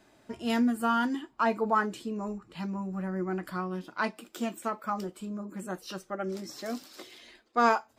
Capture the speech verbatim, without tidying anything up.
Amazon. I go on Temu, Temu, whatever you want to call it. I can't stop calling it Temu because that's just what I'm used to. But